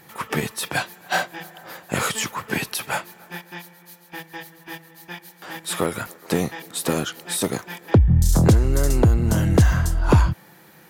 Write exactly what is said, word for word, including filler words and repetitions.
Купить тебя, я хочу купить тебя. Сколько ты стоишь, сука?